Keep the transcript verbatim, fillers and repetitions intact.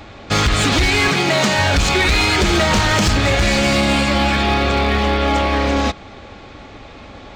So hear me now, screaming at me.